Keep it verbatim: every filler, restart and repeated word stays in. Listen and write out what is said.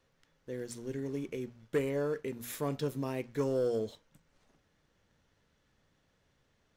There is literally a bear in front of my goal.